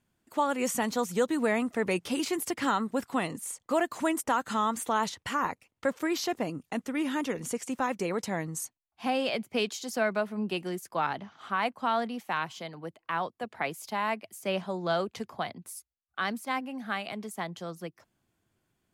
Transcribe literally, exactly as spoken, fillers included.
Quality essentials you'll be wearing for vacations to come with Quince. Go to quince.com slash pack for free shipping and three sixty-five day returns. Hey, it's Paige DeSorbo from Giggly Squad. High quality fashion without the price tag. Say hello to Quince. I'm snagging high-end essentials like